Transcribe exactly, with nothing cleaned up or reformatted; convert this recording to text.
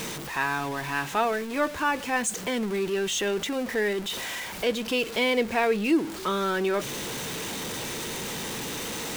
Power Half Hour, your podcast and radio show to encourage, educate, and empower you on your